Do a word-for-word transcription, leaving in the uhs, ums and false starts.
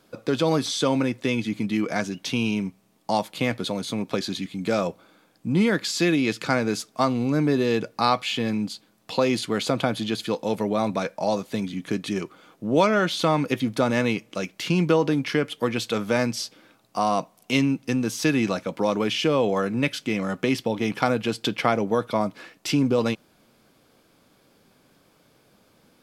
there's only so many things you can do as a team off campus, only so many places you can go. New York City is kind of this unlimited options place where sometimes you just feel overwhelmed by all the things you could do. What are some, if you've done any like team building trips or just events uh, in in the city, like a Broadway show or a Knicks game or a baseball game, kind of just to try to work on team building?